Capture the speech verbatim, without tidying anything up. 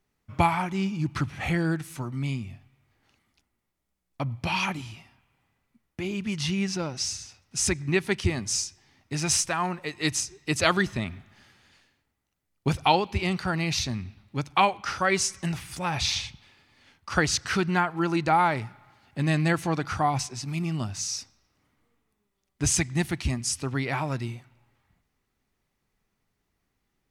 body you prepared for me. A body. Baby Jesus. The significance is astounding. It's, it's everything. Without the incarnation, without Christ in the flesh, Christ could not really die. And then therefore the cross is meaningless. The significance, the reality.